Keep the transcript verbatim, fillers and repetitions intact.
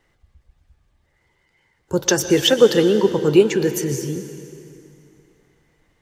Podczas pierwszego treningu po podjęciu decyzji